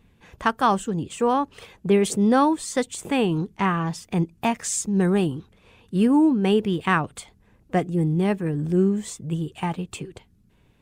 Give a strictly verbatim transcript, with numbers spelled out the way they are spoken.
他告诉你说 There's no such thing as an ex-Marine. You may be out, but you never lose the attitude.